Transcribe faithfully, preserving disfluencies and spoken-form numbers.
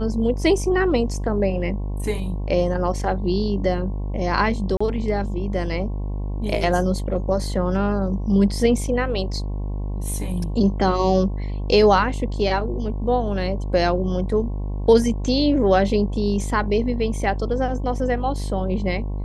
muitos ensinamentos também, né? Sim. É, na nossa vida, é, as dores da vida, né? Isso. Ela nos proporciona muitos ensinamentos. Sim. Então, eu acho que é algo muito bom, né? Tipo, é algo muito positivo a gente saber vivenciar todas as nossas emoções, né?